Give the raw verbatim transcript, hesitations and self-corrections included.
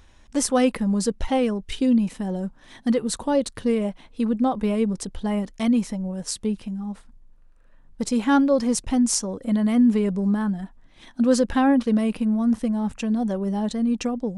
This Wakem was a pale, puny fellow, and it was quite clear he would not be able to play at anything worth speaking of. But he handled his pencil in an enviable manner, and was apparently making one thing after another without any trouble.